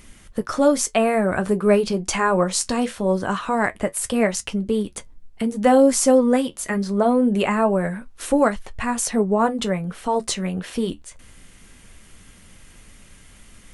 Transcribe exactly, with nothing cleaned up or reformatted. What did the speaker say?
The close air of the grated tower stifled a heart that scarce can beat, and though so late and lone the hour, forth pass her wandering, faltering feet.